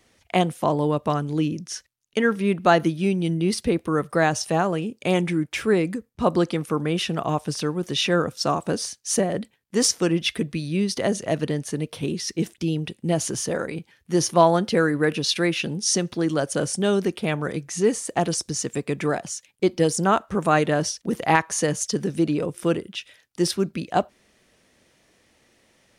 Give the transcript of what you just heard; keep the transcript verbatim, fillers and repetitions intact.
and follow up on leads. Interviewed by the Union newspaper of Grass Valley, Andrew Trigg, public information officer with the sheriff's office, said, "This footage could be used as evidence in a case if deemed necessary. This voluntary registration simply lets us know the camera exists at a specific address. It does not provide us with access to the video footage. This would be up